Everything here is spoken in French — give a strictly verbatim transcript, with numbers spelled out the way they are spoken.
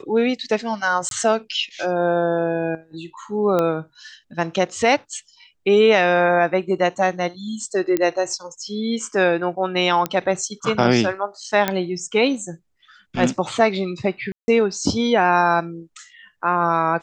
Oui, oui, tout à fait. On a un S O C, euh, du coup, euh, vingt-quatre sept et euh, avec des data analystes, des data scientists. Euh, donc, on est en capacité Ah non oui. seulement de faire les use cases, euh, Mm. c'est pour ça que j'ai une faculté aussi à, à